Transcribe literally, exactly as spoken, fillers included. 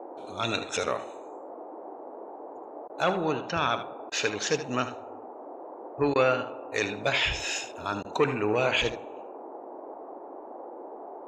عن القراءة. أول تعب في الخدمة هو البحث عن كل واحد